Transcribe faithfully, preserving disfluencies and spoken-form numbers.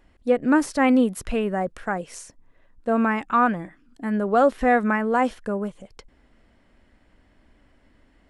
Yet must I needs pay thy price, though my honour and the welfare of my life go with it.